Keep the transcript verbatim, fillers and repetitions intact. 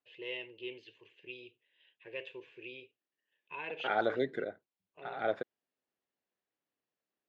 افلام جيمز فور فري، حاجات فور فري. عارف على شخصيات. فكرة اه على فكرة